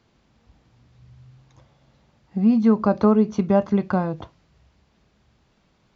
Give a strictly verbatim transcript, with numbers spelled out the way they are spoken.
видео которые тебя отвлекают